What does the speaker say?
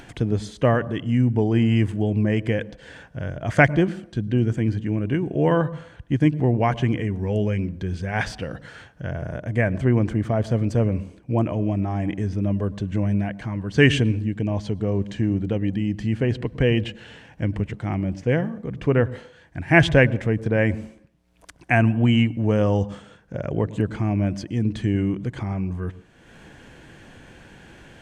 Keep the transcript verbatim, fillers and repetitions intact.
to the start that you believe will make it uh, effective to do the things that you want to do? Or do you think we're watching a rolling disaster? Uh, again, three one three, five seven seven, one zero one nine is the number to join that conversation. You can also go to the W D E T Facebook page and put your comments there. Go to Twitter and hashtag Detroit Today, and we will uh, work your comments into the conversation.